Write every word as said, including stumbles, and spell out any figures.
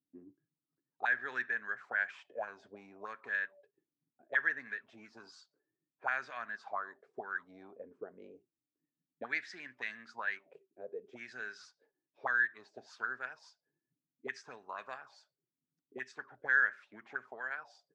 I've really been refreshed as we look at everything that Jesus has on his heart for you and for me. And we've seen things like uh, that Jesus' heart is to serve us, it's to love us, it's to prepare a future for us,